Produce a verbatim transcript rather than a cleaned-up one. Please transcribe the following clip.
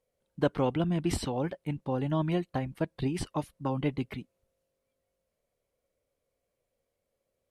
The problem may be solved in polynomial time for trees of bounded degree.